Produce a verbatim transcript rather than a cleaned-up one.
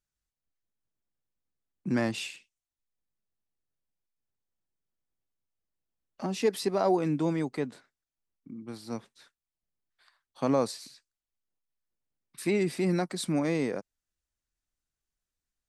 ماشي. اه شيبسي بقى واندومي وكده. بالظبط. خلاص. في في هناك اسمه ايه؟